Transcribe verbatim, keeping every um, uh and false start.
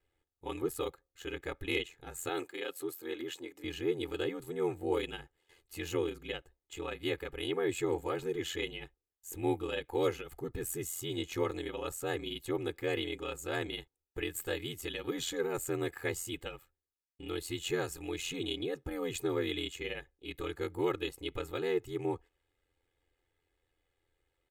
Он высок, широкоплеч, осанка и отсутствие лишних движений выдают в нем воина. Тяжелый взгляд человека, принимающего важные решения. Смуглая кожа вкупе с сине-черными волосами и темно-карими глазами представителя высшей расы накхаситов. Но сейчас в мужчине нет привычного величия, и только гордость не позволяет ему